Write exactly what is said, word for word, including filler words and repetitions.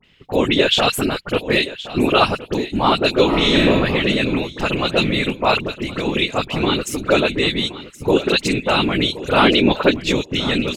ಕೋಡಿಯ ಶಾಸನ ಕೃಪೆ ನೂರ ಹತ್ತು ಮಾದಗೌಡಿ ಎಂಬ ಮಹಿಳೆಯನ್ನು ಧರ್ಮದ ಮೇರು ಪಾರ್ವತಿ ಗೌರಿ ಅಭಿಮಾನ ಸುಗ್ಗಲ ದೇವಿ ಗೋತ್ರ ಚಿಂತಾಮಣಿ ರಾಣಿ ಮುಖಜ್ಯೋತಿ ಎಂದು